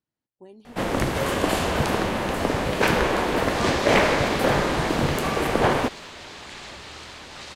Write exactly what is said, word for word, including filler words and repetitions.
When he